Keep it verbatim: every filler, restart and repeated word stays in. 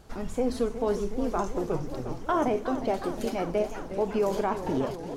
în sensul pozitiv al cuvântului. Are tot ceea ce ține de o biografie.